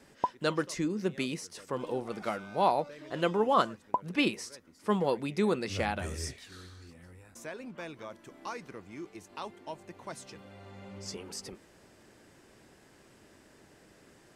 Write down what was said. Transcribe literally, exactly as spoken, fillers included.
Number two, The Beast from Over the Garden Wall, and number one, The Beast from What We Do in the Shadows. Selling Belgard to either of you is out of the question. Seems to me.